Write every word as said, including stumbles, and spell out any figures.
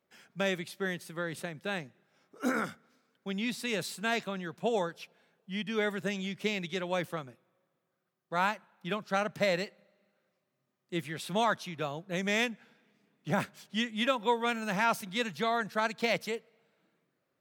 may have experienced the very same thing. When you see a snake on your porch, you do everything you can to get away from it, right? You don't try to pet it. If you're smart, you don't. Amen? Yeah, you, you don't go run in the house and get a jar and try to catch it.